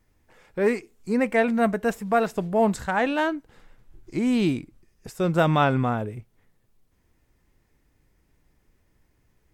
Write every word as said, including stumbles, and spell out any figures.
Δηλαδή, είναι καλύτερα να πετάς την μπάλα στον Bones Highland ή στον Jamal Murray.